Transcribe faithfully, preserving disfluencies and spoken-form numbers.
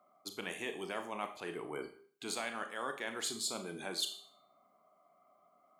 has been a hit with everyone I've played it with. Designer Eric Anderson Sundin has